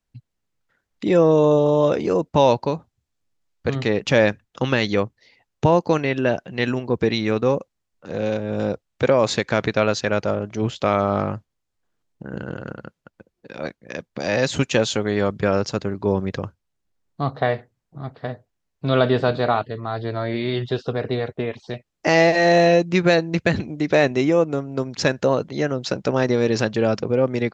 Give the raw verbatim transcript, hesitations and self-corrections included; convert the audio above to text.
Io, io poco, Mm, perché, cioè, o meglio, poco nel, nel lungo periodo, eh, però se capita la serata giusta, eh, è, è successo che io abbia alzato il gomito. ok, ok. Nulla di esagerato, immagino, il giusto per divertirsi. Eh, dipende, dipende, dipende. Io non, non sento, io non sento mai di aver esagerato, però mi